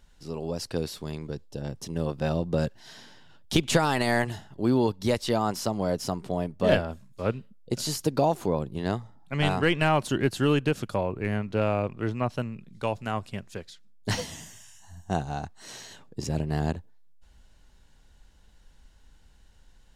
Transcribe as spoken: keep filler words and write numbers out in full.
His little West Coast swing, but uh, to no avail. But keep trying, Aaron. We will get you on somewhere at some point. But yeah, bud. It's just the golf world, you know? I mean, uh, right now it's it's really difficult, and uh, there's nothing Golf Now can't fix. uh, is that an ad?